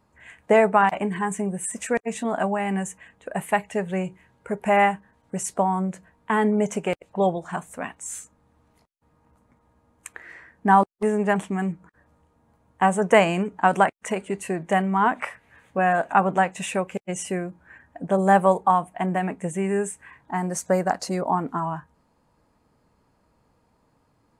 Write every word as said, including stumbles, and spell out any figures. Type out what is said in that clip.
thereby enhancing the situational awareness to effectively prepare, respond, and mitigate global health threats. Now, ladies and gentlemen, as a Dane, I would like to take you to Denmark, where I would like to showcase you the level of endemic diseases and display that to you on our